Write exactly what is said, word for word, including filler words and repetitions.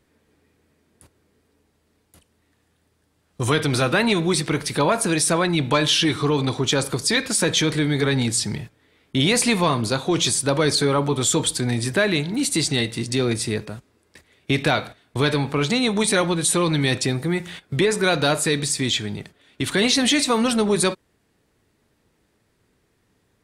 В этом задании вы будете практиковаться в рисовании больших ровных участков цвета с отчетливыми границами. И если вам захочется добавить в свою работу собственные детали, не стесняйтесь, делайте это. Итак, в этом упражнении вы будете работать с ровными оттенками, без градации и обесцвечивания. И в конечном счете вам нужно будет запомнить